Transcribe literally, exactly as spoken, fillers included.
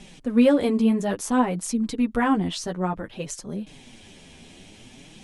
"The real Indians outside seem to be brownish," said Robert hastily.